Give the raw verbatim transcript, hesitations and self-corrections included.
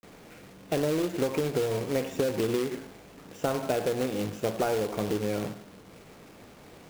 Analysts looking to next year believe some tightening in supply will continue.